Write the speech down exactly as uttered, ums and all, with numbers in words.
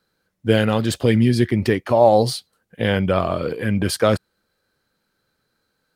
then I'll just play music and take calls and uh, and discuss